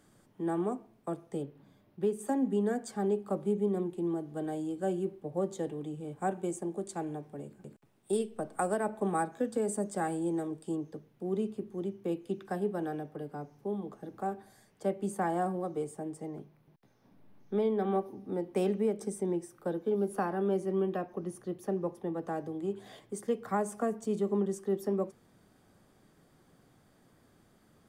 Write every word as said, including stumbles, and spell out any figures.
नमक और तेल। बेसन बिना छाने कभी भी नमकीन मत बनाइएगा, ये बहुत ज़रूरी है, हर बेसन को छानना पड़ेगा। एक बात, अगर आपको मार्केट जैसा चाहिए नमकीन तो पूरी की पूरी पैकेट का ही बनाना पड़ेगा आपको, घर का चाहे पिसाया हुआ बेसन से नहीं। मैं नमक में तेल भी अच्छे से मिक्स करके, मैं सारा मेजरमेंट आपको डिस्क्रिप्शन बॉक्स में बता दूंगी, इसलिए खास खास चीज़ों को मैं डिस्क्रिप्शन बॉक्स